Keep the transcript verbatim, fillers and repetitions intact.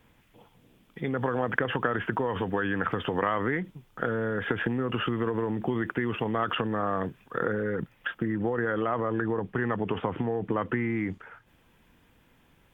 Είναι πραγματικά σοκαριστικό αυτό που έγινε χθες το βράδυ. Ε, σε σημείο του σιδηροδρομικού δικτύου στον άξονα ε, στη Βόρεια Ελλάδα, λίγο πριν από το σταθμό Πλατή,